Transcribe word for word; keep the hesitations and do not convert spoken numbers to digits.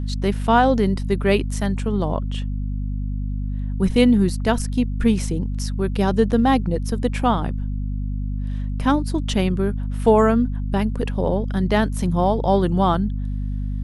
they filed into the great central lodge, within whose dusky precincts were gathered the magnates of the tribe. Council chamber, forum, banquet hall, and dancing hall all in one,